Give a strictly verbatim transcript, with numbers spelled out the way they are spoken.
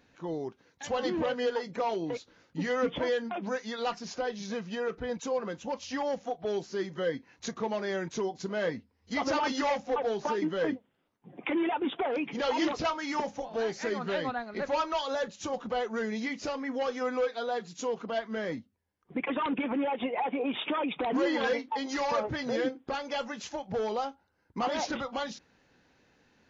record. twenty Premier League goals. European latter stages of European tournaments. What's your football C V to come on here and talk to me? You I mean, tell me your football I, I, C V. Can you let me speak? You know, you tell me your football oh, C V. Hang on, hang on, hang on. If me... I'm not allowed to talk about Rooney, you tell me why you're allowed to talk about me. Because I'm giving you as it, as it is straight, Dan. Really? In your opinion, bang average footballer managed to managed.